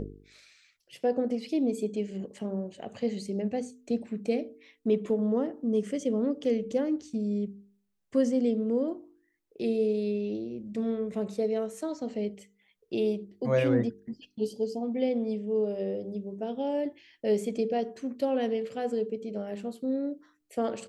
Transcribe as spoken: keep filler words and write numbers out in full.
Je sais pas comment t'expliquer, mais c'était... v- Enfin, après, je sais même pas si t'écoutais, mais pour moi, Nekfeu, c'est vraiment quelqu'un qui posait les mots et dont... enfin, qui avait un sens, en fait. Et Ouais, aucune des ouais. musiques ne se ressemblait niveau, euh, niveau parole. Euh, c'était pas tout le temps la même phrase répétée dans la chanson. Enfin, je